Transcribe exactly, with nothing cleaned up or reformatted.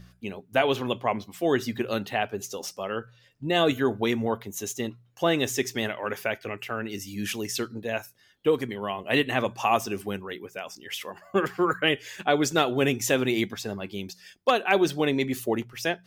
you know, that was one of the problems before is you could untap and still sputter. Now you're way more consistent. Playing a six mana artifact on a turn is usually certain death. Don't get me wrong. I didn't have a positive win rate with Thousand Year Storm, right? I was not winning seventy-eight percent of my games, but I was winning maybe forty percent.